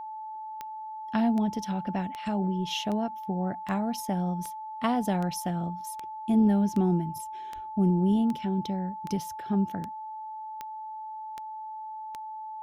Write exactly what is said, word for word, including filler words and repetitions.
I want to talk about how we show up for ourselves as ourselves in those moments when we encounter discomfort.